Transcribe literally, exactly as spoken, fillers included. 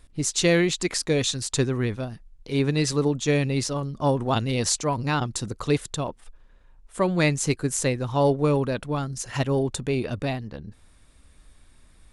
his cherished excursions to the river, even his little journeys on old One-Ear's strong arm to the cliff top, from whence he could see the whole world at once, had all to be abandoned.